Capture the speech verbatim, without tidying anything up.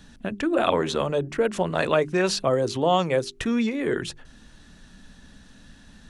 And two hours on a dreadful night like this are as long as two years.